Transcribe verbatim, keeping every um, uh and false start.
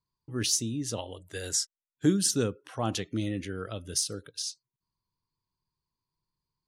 oversees all of this? Who's the project manager of the circus?